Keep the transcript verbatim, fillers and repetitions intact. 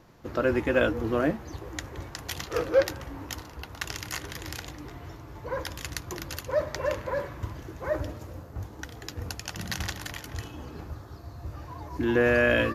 الطريقه دي كده البذور اهي.